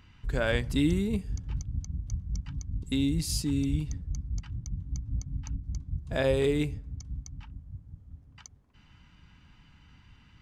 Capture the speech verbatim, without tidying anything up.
Okay. D E C A